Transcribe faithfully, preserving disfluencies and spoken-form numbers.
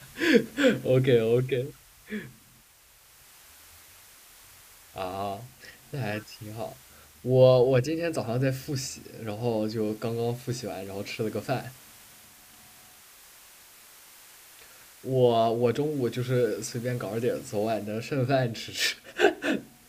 OK OK 啊，那还挺好。我我今天早上在复习，然后就刚刚复习完，然后吃了个饭。我我中午就是随便搞了点昨晚的剩饭吃吃。